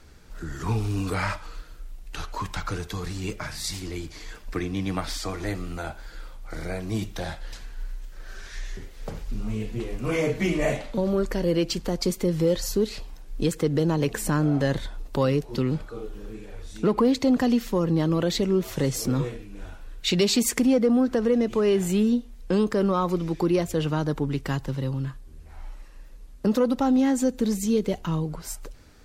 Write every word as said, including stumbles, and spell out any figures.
Lunga, tăcută călătorie a zilei prin inima solemnă, rănită. Nu e bine, nu e bine. Omul care recită aceste versuri este Ben Alexander, poetul. Locuiește în California, în orășelul Fresno. Și deși scrie de multă vreme poezii, încă nu a avut bucuria să-și vadă publicată vreuna. Într-o după-amiază târzie de august,